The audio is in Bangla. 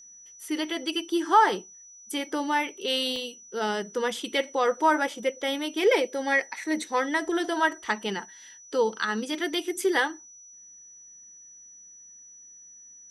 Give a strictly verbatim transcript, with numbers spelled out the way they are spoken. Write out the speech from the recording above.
সিলেটের দিকে কি হয় যে তোমার এই আহ, তোমার শীতের পরপর বা শীতের টাইমে গেলে তোমার আসলে ঝর্ণাগুলো তোমার থাকে না। তো আমি যেটা দেখেছিলাম